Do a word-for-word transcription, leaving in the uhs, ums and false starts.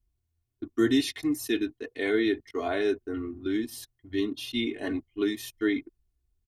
The British considered the area drier than Luce, Givenchy and Flue Street.